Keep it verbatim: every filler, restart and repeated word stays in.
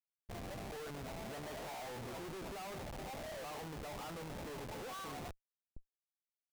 Und wenn der K O Google Cloud, warum nicht auch anderen Produkten?